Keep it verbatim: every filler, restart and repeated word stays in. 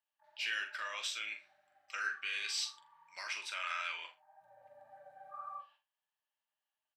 Jared Carlson, third base, Marshalltown, Iowa.